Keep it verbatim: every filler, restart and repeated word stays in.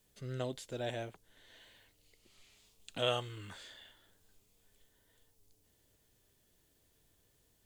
notes that I have. Um,